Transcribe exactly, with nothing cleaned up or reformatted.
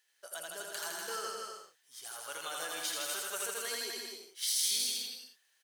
अन्न खाल्लं यावर माझा विश्वासच बसत नाही. शी